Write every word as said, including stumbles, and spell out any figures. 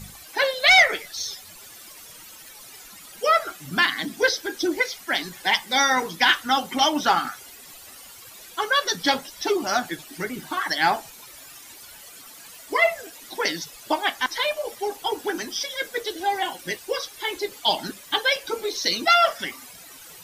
Hilarious! One man whispered to his friend, "That girl's got no clothes on." Another joked to her, "It's pretty hot out." When quizzed by a table full of women, she admitted her outfit was painted on and they could be seen laughing.